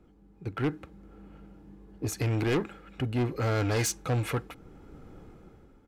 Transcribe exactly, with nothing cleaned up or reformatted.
The grip is engraved to give a nice comfort.